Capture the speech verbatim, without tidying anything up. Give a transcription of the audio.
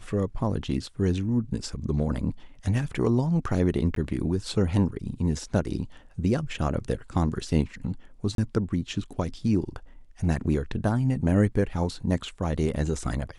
for apologies for his rudeness of the morning, and after a long private interview with Sir Henry in his study, the upshot of their conversation was that the breach is quite healed, and that we are to dine at Merripit House next Friday as a sign of it.